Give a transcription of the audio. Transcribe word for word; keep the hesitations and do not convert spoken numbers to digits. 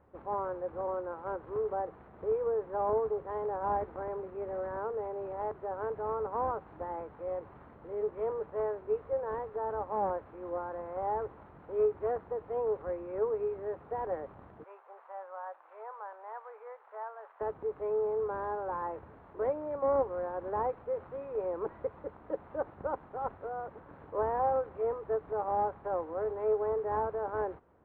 fun to go on the hunting, but he was old and kind of hard for him to get around, and he had to hunt on horseback. And then Jim says, Deacon, I got a horse you ought to have. He's just the thing for you. He's a setter. Deacon says, well, Jim, I never heard tell of such a thing in my life. Bring him over. I'd like to see him. Well, Jim took the horse over, and they went out to hunt.